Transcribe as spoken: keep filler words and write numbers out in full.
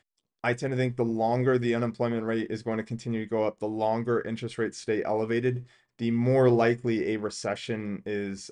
I tend to think the longer the unemployment rate is going to continue to go up, the longer interest rates stay elevated, the more likely a recession is